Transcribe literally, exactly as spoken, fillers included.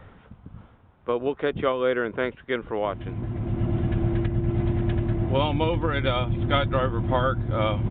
But we'll catch y'all later, and thanks again for watching. Well, I'm over at uh, Scott Driver Park. Uh,